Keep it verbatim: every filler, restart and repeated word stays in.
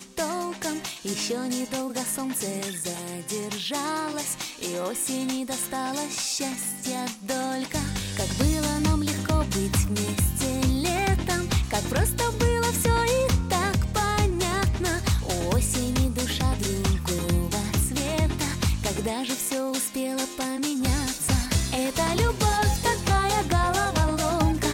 толком. Еще недолго солнце задержалось, и осени досталось счастья долька. Как было нам легко быть вместе летом, как просто было все и так понятно. У осени душа другого цвета, когда же все успело поменяться. Это любовь такая головоломка,